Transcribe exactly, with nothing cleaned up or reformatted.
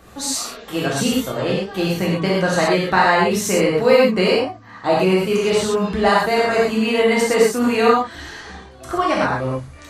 Que los hizo, ¿eh? Que hizo intentos ayer para irse de puente. Hay que decir que es un placer recibir en este estudio, ¿cómo llamarlo?